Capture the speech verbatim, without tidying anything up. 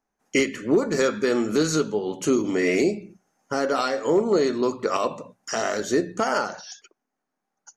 It would have been visible to me had I only looked up as it passed.